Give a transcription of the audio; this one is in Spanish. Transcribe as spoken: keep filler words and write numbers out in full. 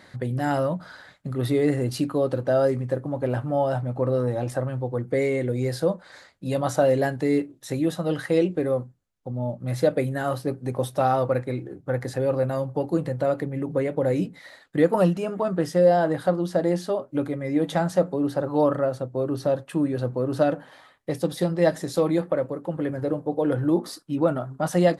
peinado. Inclusive desde chico trataba de imitar como que las modas, me acuerdo de alzarme un poco el pelo y eso. Y ya más adelante seguí usando el gel, pero como me hacía peinados de, de costado para que, para que se vea ordenado un poco, intentaba que mi look vaya por ahí. Pero ya con el tiempo empecé a dejar de usar eso, lo que me dio chance a poder usar gorras, a poder usar chullos, a poder usar esta opción de accesorios para poder complementar un poco los looks. Y bueno, más allá